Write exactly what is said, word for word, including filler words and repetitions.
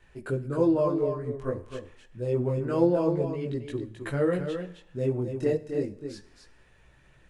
They could no longer reproach. They were no longer needed to encourage. They were dead things.